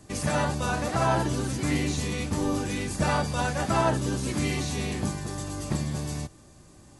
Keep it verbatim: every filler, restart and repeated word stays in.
Scappa Catardo si bici, Curi, scappa Catardo si bici.